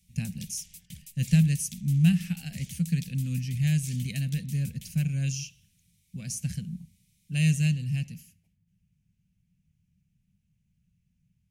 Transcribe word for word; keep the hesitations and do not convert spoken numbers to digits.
تابلتس. التابلتس ما حققت فكرة انه الجهاز اللي انا بقدر اتفرج واستخدمه. لا يزال الهاتف